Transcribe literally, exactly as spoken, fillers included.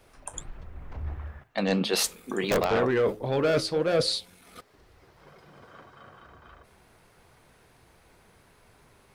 And then just reel oh, out. There we go. Hold S, hold S.